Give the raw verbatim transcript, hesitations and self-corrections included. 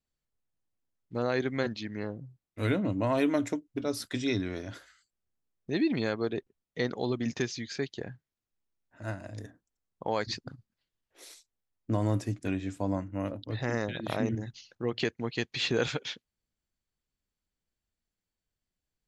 Ben Iron Man'ciyim ya. Öyle mi? Bana Iron Man çok biraz sıkıcı geliyor ya. Ne bileyim ya, böyle en olabilitesi yüksek ya, Ha, o açıdan. nanoteknoloji falan. Ha, He, bakayım şöyle düşüneyim. aynen. Roket moket bir şeyler var.